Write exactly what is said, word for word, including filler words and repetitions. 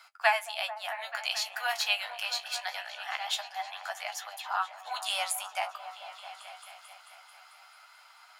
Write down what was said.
kvázi egy ilyen működési költségünk, és, és nagyon-nagyon hálásak lennénk azért, hogyha úgy érzitek,